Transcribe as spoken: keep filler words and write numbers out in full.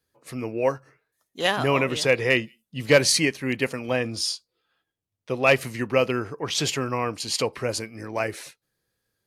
from the war. Yeah. No one oh, ever yeah. said, hey, you've got to see it through a different lens. The life of your brother or sister in arms is still present in your life.